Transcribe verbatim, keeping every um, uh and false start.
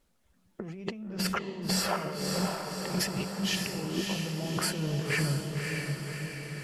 Reading the scrolls takes a huge toll on the monk's emotion.